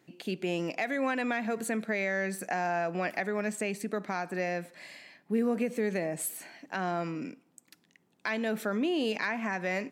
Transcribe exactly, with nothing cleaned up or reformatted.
keeping everyone in my hopes and prayers. Uh, want everyone to stay super positive. We will get through this. Um, I know for me, I haven't